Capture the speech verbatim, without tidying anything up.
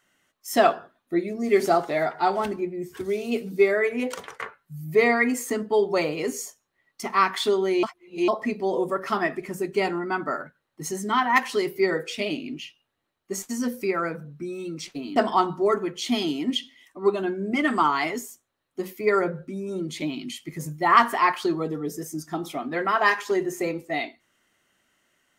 So for you leaders out there, I want to give you three very, very simple ways to actually help people overcome it. Because again, remember, this is not actually a fear of change. This is a fear of being changed. I'm on board with change, and we're going to minimize the fear of being changed, because that's actually where the resistance comes from. They're not actually the same thing.